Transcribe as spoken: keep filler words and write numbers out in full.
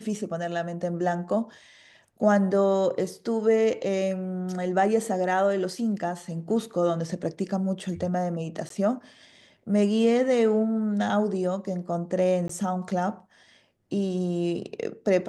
difícil poner la mente en blanco. Cuando estuve en el Valle Sagrado de los Incas, en Cusco, donde se practica mucho el tema de meditación, me guié de un audio que encontré en SoundCloud y eh, preparé